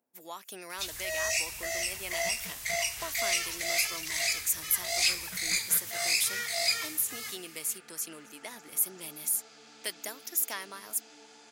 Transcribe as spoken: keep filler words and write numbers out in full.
Walking around the Big Apple con tu media naranja, or finding the most romantic sunset overlooking the Pacific Ocean, and sneaking in besitos inolvidables in Venice. The Delta Sky Miles